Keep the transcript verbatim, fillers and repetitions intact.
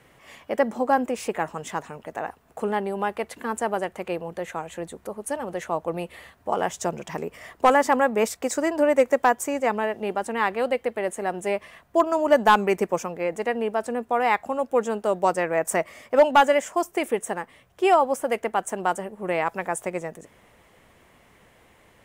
এতে ভোগান্তির শিকার হন সাধারণ ক্রেতারা। খুলনা নিউ মার্কেট কাঁচা বাজার থেকে এই মুহূর্তে সরাসরি যুক্ত হচ্ছেন আমাদের সহকর্মী পলাশ চন্দ্র ঢালি। পলাশ, আমরা বেশ কিছুদিন ধরে দেখতে পাচ্ছি যে আমরা নির্বাচনের আগেও দেখতে পেরেছিলাম যে পণ্যমূল্যের দাম বৃদ্ধি প্রসঙ্গে, যেটা নির্বাচনের পরে এখনো পর্যন্ত বজায় রয়েছে এবং বাজারে স্বস্তি ফিরছে না। কি অবস্থা দেখতে পাচ্ছেন বাজার ঘুরে, আপনার কাছ থেকে জানতে চাই।